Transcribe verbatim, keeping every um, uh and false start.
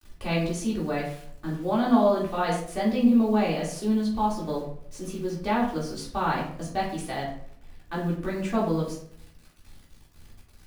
came to see the waif, and one and all advised sending him away as soon as possible, since he was doubtless a spy, as Becky said, and would bring trouble of